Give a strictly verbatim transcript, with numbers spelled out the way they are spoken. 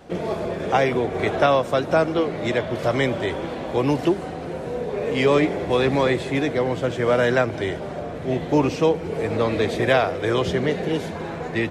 Algo que estaba faltando y era justamente con U T U, y hoy podemos decir que vamos a llevar adelante un curso en donde será de dos semestres